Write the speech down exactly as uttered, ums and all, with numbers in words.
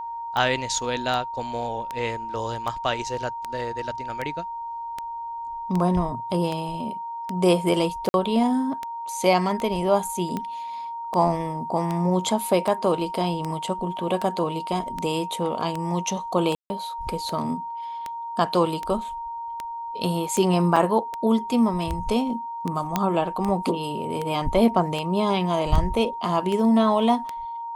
a Venezuela como en los demás países lat- de, de Latinoamérica? Bueno, eh, desde la historia se ha mantenido así, con, con mucha fe católica y mucha cultura católica. De hecho, hay muchos colegios que son católicos. Eh, sin embargo, últimamente, vamos a hablar como que desde antes de pandemia en adelante, ha habido una ola